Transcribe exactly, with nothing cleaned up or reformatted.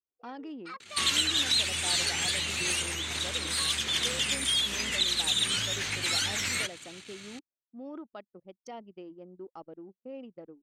ಹಾಗೆಯೇ ನೀರಿನ ಸರಕಾರದ ಅವಧಿಗೆ ಹೋಲಿಸಿದರೆ ಪೇಟೆಂಟ್ ನೋಂದಣಿಗಾಗಿ ಬರುತ್ತಿರುವ ಅರ್ಜಿಗಳ ಸಂಖ್ಯೆಯೂ ಮೂರು ಪಟ್ಟು ಹೆಚ್ಚಾಗಿದೆ ಎಂದು ಅವರು ಹೇಳಿದರು.